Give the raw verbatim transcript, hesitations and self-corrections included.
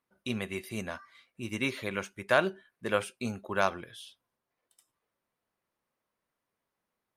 y Medicina y dirige el Hospital de los Incurables.